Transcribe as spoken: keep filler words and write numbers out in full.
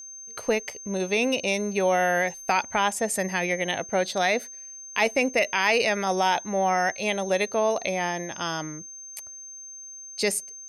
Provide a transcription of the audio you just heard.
quick moving in your thought process and how you're going to approach life. I think that I am a lot more analytical and um, just